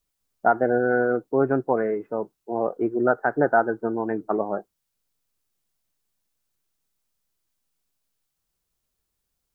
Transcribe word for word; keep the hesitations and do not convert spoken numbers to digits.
তাদের প্রয়োজন পড়ে এইসব। আহ, এগুলা থাকলে তাদের জন্য অনেক ভালো হয়।